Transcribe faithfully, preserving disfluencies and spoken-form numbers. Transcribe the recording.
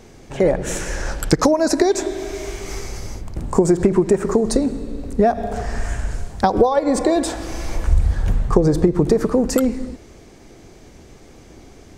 Here, the corners are good, causes people difficulty, yep. Out wide is good, causes people difficulty.